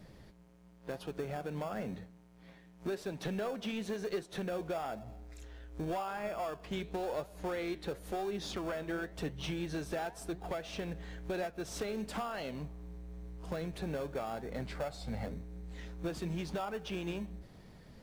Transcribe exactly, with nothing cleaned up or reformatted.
That's what they have in mind. Listen, to know Jesus is to know God. Why are people afraid to fully surrender to Jesus? That's the question. But at the same time, claim to know God and trust in Him. Listen, He's not a genie.